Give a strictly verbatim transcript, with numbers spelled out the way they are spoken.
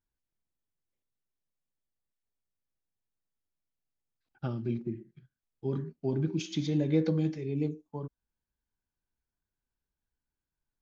हाँ बिल्कुल। और और भी कुछ चीजें लगे तो मैं तेरे लिए और।